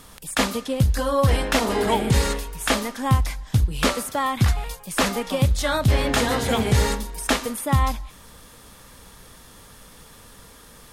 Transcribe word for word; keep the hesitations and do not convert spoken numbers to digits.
It's time to get going, going. It's ten o'clock, we hit the spot. It's time to get jumping, jumping. Step inside.